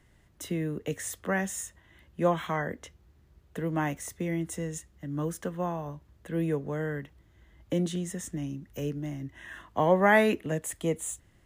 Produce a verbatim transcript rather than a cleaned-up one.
to express your heart through my experiences and most of all, through your word. In Jesus' name, amen. All right, let's get